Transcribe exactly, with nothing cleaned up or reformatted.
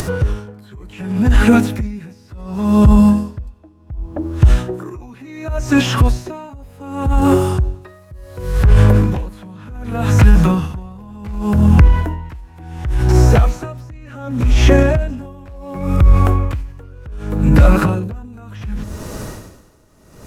تو که مهرت بی حساب روحی از عشق و صفا با تو هر لحظه بهار سرسبزی همیشه نو در قلبم